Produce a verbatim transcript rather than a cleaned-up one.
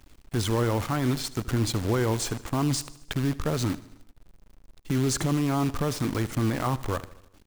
His Royal Highness the Prince of Wales had promised to be present. He was coming on presently from the opera,